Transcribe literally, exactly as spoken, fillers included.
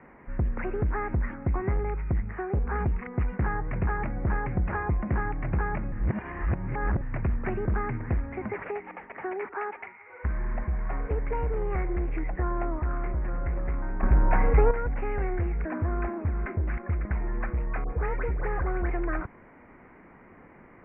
Pretty pop on the lips, curly pop, pop, pop, pop, pop, pop, pop, pop. Pretty pop, just a kiss, curly pop. Replay me, I need you so. Singles can't release alone. Smoke is not one with a mouth.